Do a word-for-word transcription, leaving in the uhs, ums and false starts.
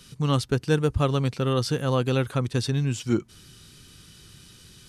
Münasibətlər və Parlamentlərarası Əlaqələr Komitəsinin üzvü.